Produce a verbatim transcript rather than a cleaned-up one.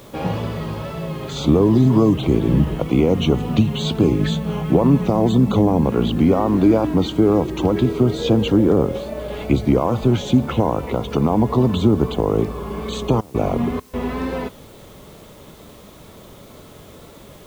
Slowly rotating at the edge of deep space, one thousand kilometers beyond the atmosphere of twenty-first century Earth, is the Arthur C. Clarke Astronomical Observatory, Starlab.